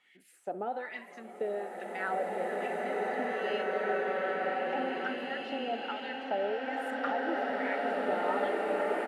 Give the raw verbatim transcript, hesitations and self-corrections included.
some other instances, the mallet was linked into me. And unfortunately, in other plays, I was dragged along